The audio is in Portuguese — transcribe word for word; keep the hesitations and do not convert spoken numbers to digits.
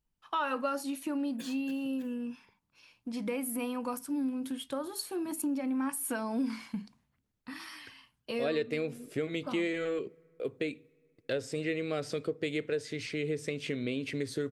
Ó, eu gosto de filme de, de desenho, eu gosto muito de todos os filmes assim de animação. Eu. Olha, tem um filme que Qual? eu, eu peguei, assim, de animação que eu peguei pra assistir recentemente, me